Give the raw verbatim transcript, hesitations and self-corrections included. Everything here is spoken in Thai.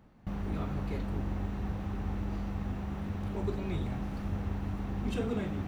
ยอมโปรเกตกูว่ากูต้องหนีอ่ะไม่ช่วยกูหน่อยดิ